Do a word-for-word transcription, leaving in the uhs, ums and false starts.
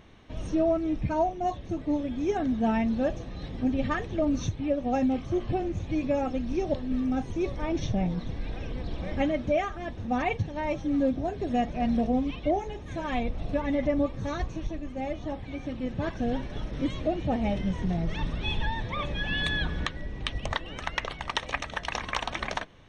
kaum noch zu korrigieren sein wird und die Handlungsspielräume zukünftiger Regierungen massiv einschränkt. Eine derart weitreichende Grundgesetzänderung ohne Zeit für eine demokratische gesellschaftliche Debatte ist unverhältnismäßig.